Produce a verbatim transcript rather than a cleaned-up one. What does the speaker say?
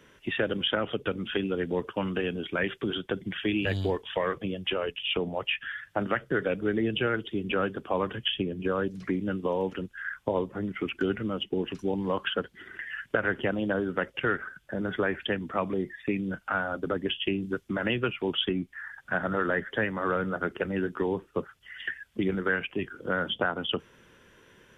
he said himself it didn't feel that he worked one day in his life because it didn't feel like mm. work for him. He enjoyed it so much. And Victor did really enjoy it. He enjoyed the politics. He enjoyed being involved and all things was good. And I suppose if one looks at Letterkenny now, Victor in his lifetime probably seen uh, the biggest change that many of us will see uh, in our lifetime around Letterkenny, the growth of the university uh, status of